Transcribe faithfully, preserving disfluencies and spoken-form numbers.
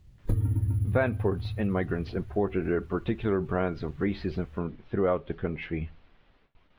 Vanport's immigrants imported particular brands of racism from throughout the country.